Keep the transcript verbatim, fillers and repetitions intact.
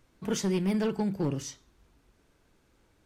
Procediment del concurs.